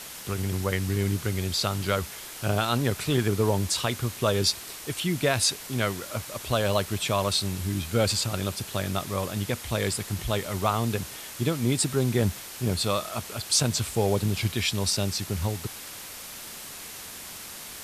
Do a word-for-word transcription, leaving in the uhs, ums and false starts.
bringing in Wayne Rooney, bringing in Sandro. Uh, and, you know, clearly they were the wrong type of players. If you get, you know, a, a player like Richarlison who's versatile enough to play in that role, and you get players that can play around him, you don't need to bring in, you know, so a, a centre forward in the traditional sense who can hold the